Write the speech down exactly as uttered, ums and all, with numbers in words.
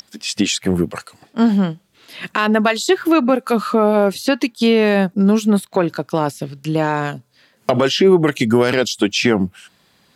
статистическим выборкам. Угу. А на больших выборках все-таки нужно сколько классов для... А большие выборки говорят, что чем